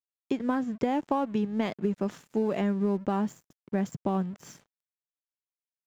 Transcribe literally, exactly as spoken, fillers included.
It must therefore be met with a full and robust response.